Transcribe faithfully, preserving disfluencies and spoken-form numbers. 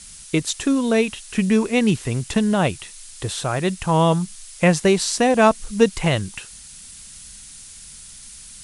"It's too late to do anything tonight," decided Tom as they set up the tent.